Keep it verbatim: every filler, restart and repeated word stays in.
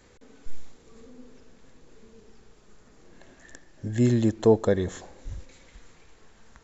вилли токарев